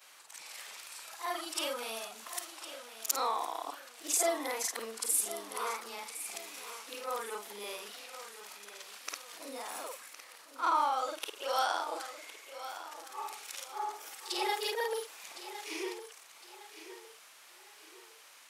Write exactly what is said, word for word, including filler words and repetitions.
How are you doing? How are you doing? Aw, you're so nice coming to see me, aren't you? You're all lovely. Hello. Oh, look at you all. Do you love your mummy? Do you love your mummy?